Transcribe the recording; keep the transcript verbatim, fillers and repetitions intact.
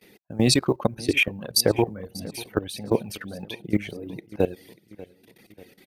A musical composition of several movements for a single instrument, usually the